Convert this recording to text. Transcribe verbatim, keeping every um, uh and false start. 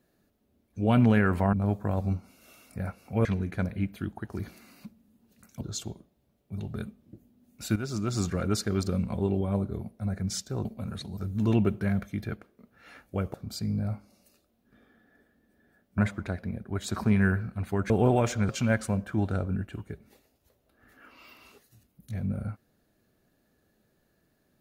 One layer of varnish, no problem. Yeah, oil kind of ate through quickly. Just a little bit. See, this is this is dry. This guy was done a little while ago, and I can still, when there's a little, a little bit damp Q-tip wipe I'm seeing now. Varnish protecting it, which the cleaner, unfortunately, oil washing is such an excellent tool to have in your toolkit. And uh,